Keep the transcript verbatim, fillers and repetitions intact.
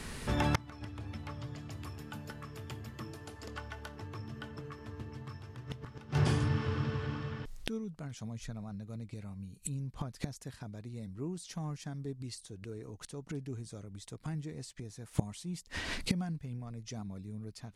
درود بر شما شنوندگان گرامی. این پادکست خبری امروز چهارشنبه بیست و دوم اکتبر دو هزار و بیست و پنج اسپیس فارسی است که من پیمان جمالی اون رو تقدیم